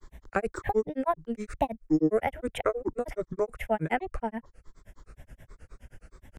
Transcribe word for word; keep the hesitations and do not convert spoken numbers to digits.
I could not believe that door at which I would not have knocked for an empire.